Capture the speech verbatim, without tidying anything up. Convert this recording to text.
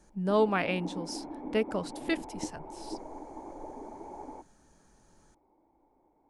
No, my angels, they cost fifty cents.